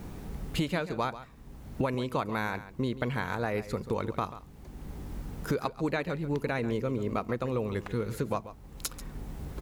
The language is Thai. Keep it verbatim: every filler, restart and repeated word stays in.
พี่แค่รู้สึกว่าวันนี้ก่อนมามีปัญหาอะไรส่วนตัวหรือเปล่าคือเอาพูดได้เท่าที่พูดก็ได้มีก็มีแบบไม่ต้องลงลึกเลยรู้สึกแบบ